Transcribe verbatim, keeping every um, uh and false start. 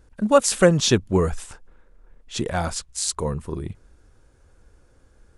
"And what's friendship worth?" she asked scornfully.